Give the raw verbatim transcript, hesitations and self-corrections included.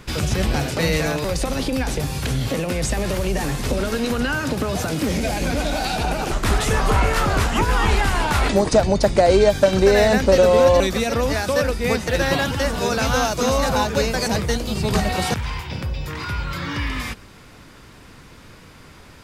Pero... profesor de gimnasia en la Universidad Metropolitana. Como no aprendimos nada, compramos sangre. Muchas, muchas caídas también, pero... Hoy día robo todo lo que es... voltear adelante o la va a todos a cuenta que salten un poco nuestros...